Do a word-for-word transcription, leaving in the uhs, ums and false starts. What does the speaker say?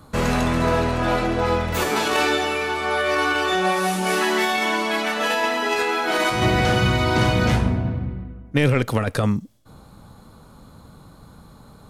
நேயர்களுக்கு வணக்கம்.